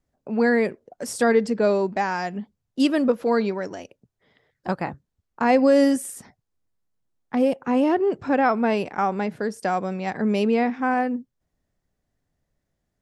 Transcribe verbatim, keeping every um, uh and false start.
where it started to go bad even before you were late. Okay. I was, I I hadn't put out my out my first album yet, or maybe I had.